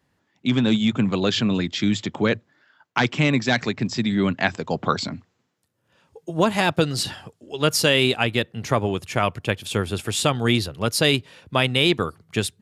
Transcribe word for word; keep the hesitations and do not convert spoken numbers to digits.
even though you can volitionally choose to quit, I can't exactly consider you an ethical person. What happens, let's say I get in trouble with Child Protective Services for some reason. Let's say my neighbor just